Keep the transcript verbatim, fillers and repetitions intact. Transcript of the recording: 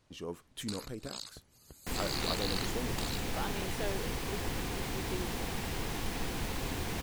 of to not pay tax. I, I don't understand it. But I mean, so if, if you think